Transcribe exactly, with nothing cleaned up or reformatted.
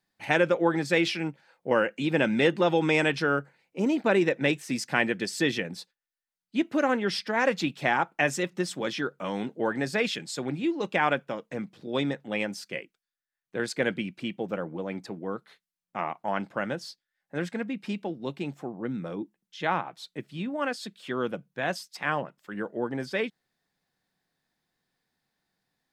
head of the organization or even a mid-level manager, anybody that makes these kind of decisions, you put on your strategy cap as if this was your own organization. So when you look out at the employment landscape, there's going to be people that are willing to work uh, on premise, and there's going to be people looking for remote jobs. If you want to secure the best talent for your organization,